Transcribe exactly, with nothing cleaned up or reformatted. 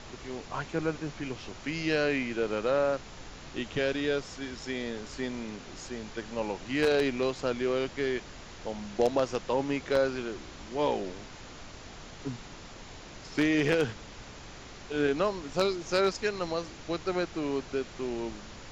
Porque hay que hablar de filosofía y rarará. ¿Y qué harías sin, sin, sin tecnología? Y luego salió el que con bombas atómicas. Y, wow. Sí. Eh, no, ¿sabes, ¿sabes qué? Nomás cuéntame tu, de tu